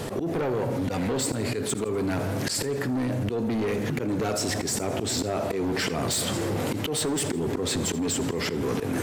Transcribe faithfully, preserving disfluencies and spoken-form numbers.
upravo da Bosna i Hercegovina stekne, dobije kandidacijski status za E U članstvo. I to se uspjelo u prosincu mjesecu prošle godine.